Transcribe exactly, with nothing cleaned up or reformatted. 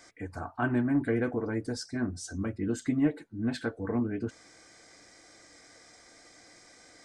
Eta han hemen irakur daitezkeen zenbait iruzkinek neskak urrundu dituzte.